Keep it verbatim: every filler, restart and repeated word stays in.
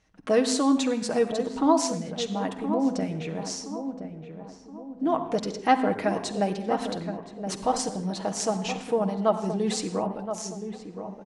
Those saunterings over to the parsonage might be more dangerous. Not that it ever occurred to Lady Lufton as possible that her son should fall in love with Lucy Roberts.